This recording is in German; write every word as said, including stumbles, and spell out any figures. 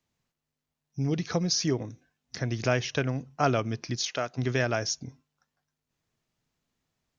Nur die Kommission kann die Gleichstellung aller Mitgliedstaaten gewährleisten.